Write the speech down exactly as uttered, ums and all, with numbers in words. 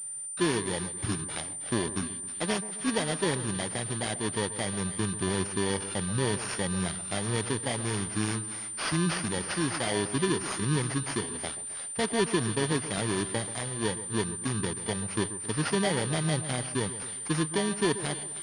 个人品牌获利。OK， 基本上个人品牌，相信大家对这个概念并不会说很陌生了啊，因为这个概念已经兴起了至少我觉得有十年之久了吧。在过去我们都会想要有一份安稳稳定的工作，可是现在人慢慢发现，就是工作它